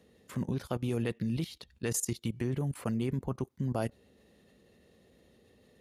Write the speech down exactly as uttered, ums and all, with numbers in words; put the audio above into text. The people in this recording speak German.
von ultraviolettem Licht lässt sich die Bildung von Nebenprodukten weiter